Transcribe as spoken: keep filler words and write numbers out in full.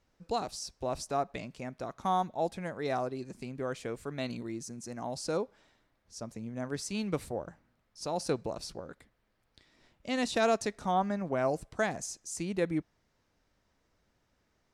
Bluffs, bluffs dot bandcamp dot com, alternate reality, the theme to our show for many reasons, and also something you've never seen before. It's also Bluff's work. And a shout out to Commonwealth Press, C W